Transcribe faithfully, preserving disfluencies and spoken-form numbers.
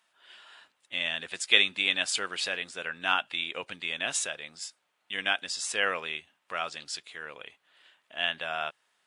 And if it's getting D N S server settings that are not the OpenDNS settings, you're not necessarily browsing securely. And uh,